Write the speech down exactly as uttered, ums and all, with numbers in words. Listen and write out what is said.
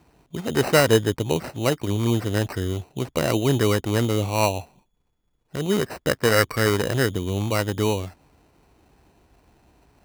We had decided that the most likely means of entry was by a window at the end of the hall, and we expected our prey to enter the room by the door.